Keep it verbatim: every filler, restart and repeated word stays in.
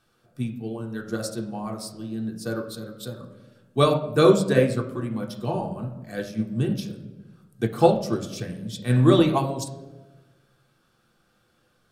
people and they're dressed immodestly and et cetera, et cetera, et cetera. Well, those days are pretty much gone, as you mentioned. The culture has changed, and really almost